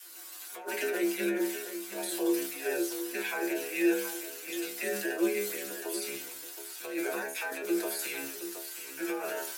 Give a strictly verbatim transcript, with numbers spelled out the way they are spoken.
لكن أي كلام مقصود الجهاز الحاجة اللي هي مش ديتيلز أوي، مش بالتفصيل، يبقى عايز حاجة بالتفصيل، بمعنى